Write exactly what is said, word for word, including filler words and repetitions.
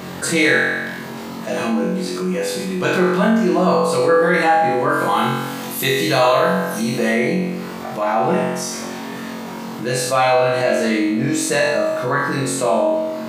clear at home with musical, yes we do. But they're plenty low, so we're very happy to work on fifty dollar eBay violins. This violin has a new set of correctly installed